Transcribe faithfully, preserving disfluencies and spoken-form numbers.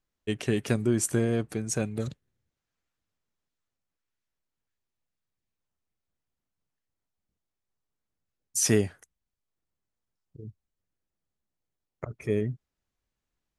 ¿Qué, qué, qué anduviste pensando? Sí. Ok.